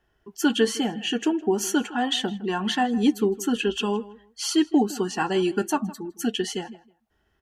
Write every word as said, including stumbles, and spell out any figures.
自治县是中国四川省凉山彝族自治州西部所辖的一个藏族自治县。